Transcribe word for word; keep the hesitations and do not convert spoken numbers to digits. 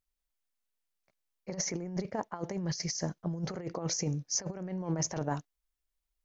Era cilíndrica, alta i massissa, amb un torricó al cim, segurament molt més tardà.